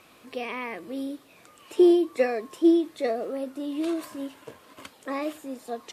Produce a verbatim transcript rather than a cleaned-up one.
Gabby, teacher, teacher, where do you see? I see such